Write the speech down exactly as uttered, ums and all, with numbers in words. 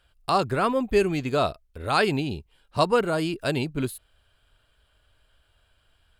ఆ గ్రామం పేరు మీదుగా రాయిని హబర్ రాయి అని పిలుస్తారు.